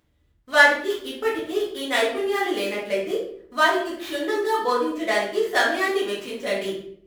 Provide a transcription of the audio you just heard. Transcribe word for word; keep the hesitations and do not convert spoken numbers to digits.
వారికి ఇప్పటికీ ఈ నైపుణ్యాలు లేనట్లయితే వారికి క్షుణ్ణంగా బోధించడానికి సమయాన్ని వెచ్చించండి.